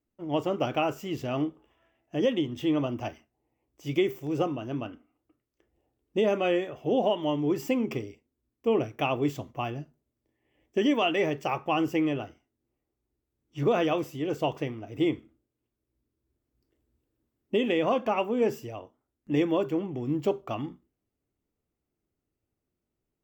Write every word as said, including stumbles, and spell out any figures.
我想大家思想一連串嘅問題，自己苦心問一問，你係咪好渴望每星期都嚟教會崇拜呢？就抑或你係習慣性嘅嚟，如果係有事都索性唔嚟添。你離開教會嘅時候，你有冇一種滿足感？